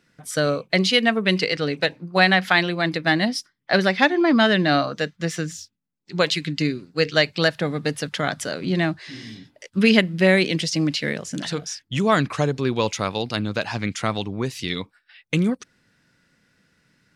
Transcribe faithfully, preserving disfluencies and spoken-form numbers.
So, and she had never been to Italy. But when I finally went to Venice, I was like, how did my mother know that this is what you could do with like leftover bits of terrazzo? You know, mm. we had very interesting materials in the so house. You are incredibly well-traveled. I know that having traveled with you. In your